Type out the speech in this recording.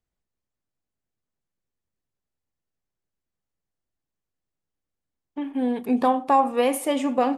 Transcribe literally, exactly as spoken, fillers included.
Uhum. Então talvez seja o banco